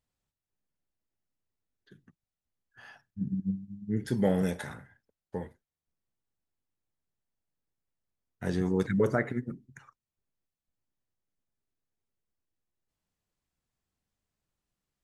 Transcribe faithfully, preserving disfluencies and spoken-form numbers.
Muito bom, né, cara? Pô, mas eu vou até botar aqui.